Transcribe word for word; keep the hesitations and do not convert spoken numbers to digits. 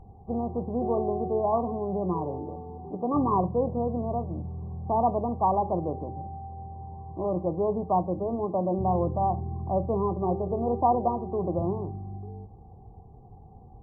कि मैं कुछ भी बोल दूंगी तो और हम मुझे मारेंगे। इतना मारते ही थे कि मेरा सारा बदन काला कर देते थे। और क्या, जो भी पाते थे मोटा डंडा होता ऐसे हाथ मारते थे, मेरे सारे दांत टूट गए हैं।